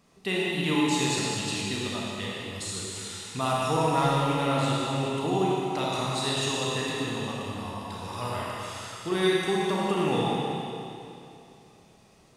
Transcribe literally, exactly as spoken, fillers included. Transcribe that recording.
で医療政策について伺っています。まあ、コロナのみならず今後どういった感染症が出てくるのかというのは全くわからない。これこういったことにも